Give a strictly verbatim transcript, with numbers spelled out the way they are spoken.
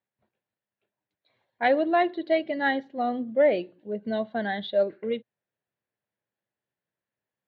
I would like to take a nice long break with no financial